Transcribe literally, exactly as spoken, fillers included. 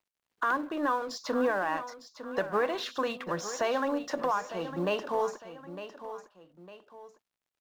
Unbeknownst to Murat, the British fleet were sailing to blockade Naples.